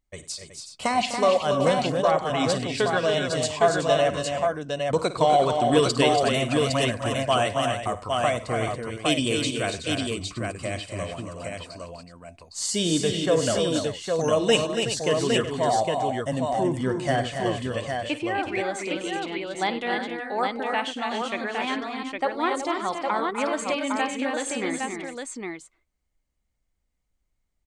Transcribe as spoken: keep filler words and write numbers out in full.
Cash flow on rental properties in Sugar Land is harder than ever. Harder than ever. Book a call with the real estate financial planner to apply our proprietary eighty-eight strategy cash flow on your rental. See the show notes for a link to schedule your call and improve your cash flow. If you're a real estate agent, lender, or professional in Sugar Land that wants to help our real estate investor listeners.